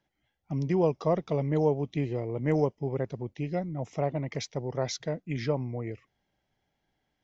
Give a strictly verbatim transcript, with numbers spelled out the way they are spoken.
Em diu el cor que la meua botiga, la meua pobreta botiga, naufraga en aquesta borrasca i jo em muir.